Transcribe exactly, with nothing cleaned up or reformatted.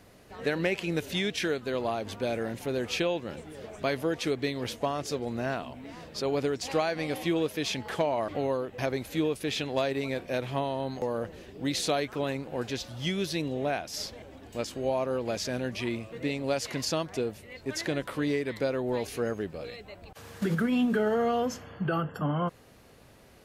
They're making the future of their lives better and for their children by virtue of being responsible now. So whether it's driving a fuel-efficient car or having fuel-efficient lighting at, at home or recycling or just using less, less water, less energy, being less consumptive, it's going to create a better world for everybody. the green girls dot com